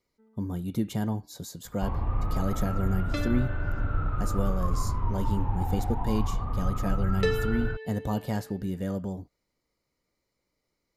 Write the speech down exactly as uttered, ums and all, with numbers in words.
on my YouTube channel, so subscribe to Cali Traveler ninety-three, as well as liking my Facebook page, Cali Traveler ninety-three, and the podcast will be available